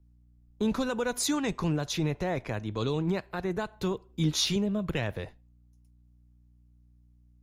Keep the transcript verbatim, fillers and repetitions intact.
In collaborazione con la Cineteca di Bologna ha redatto Il cinema breve.